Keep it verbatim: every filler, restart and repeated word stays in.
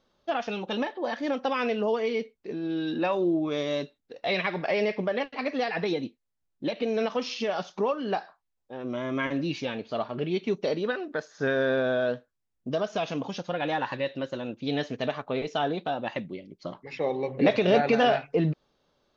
عشان المكالمات. واخيرا طبعا اللي هو ايه، لو آه، اي حاجه ايا يكن بقى، اللي هي الحاجات اللي هي العاديه دي. لكن ان انا اخش اسكرول لا، ما, ما عنديش يعني بصراحه غير يوتيوب تقريبا بس. آه، ده بس عشان بخش اتفرج عليه على حاجات مثلا في ناس متابعها كويسه عليه فبحبه يعني بصراحه. ما شاء الله بجد. لكن غير لا لا كده انا